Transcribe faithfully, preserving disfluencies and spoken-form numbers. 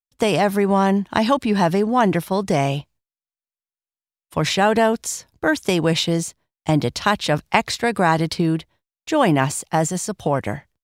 Day, everyone. I hope you have a wonderful day. For shoutouts, birthday wishes, and a touch of extra gratitude, join us as a supporter.